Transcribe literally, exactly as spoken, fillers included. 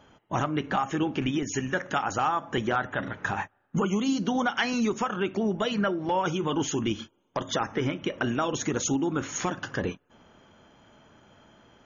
और हमने काफिरों के लिए जिल्लत का अजाब तैयार कर रखा है। व युरीदून अन युफर्रिकू बैनल्लाहि व रुसुलिही, और चाहते हैं कि अल्लाह और उसके रसूलों में फर्क करें।